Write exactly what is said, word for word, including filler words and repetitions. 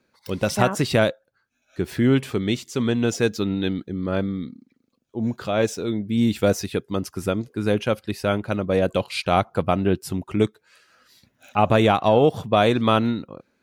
Und das ja. hat sich ja gefühlt, für mich zumindest jetzt und in, in meinem Umkreis irgendwie, ich weiß nicht, ob man es gesamtgesellschaftlich sagen kann, aber ja doch stark gewandelt zum Glück. Aber ja auch, weil man,